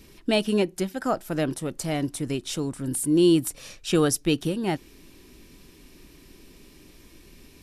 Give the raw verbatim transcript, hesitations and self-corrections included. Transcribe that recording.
making it difficult for them to attend to their children's needs. She was speaking at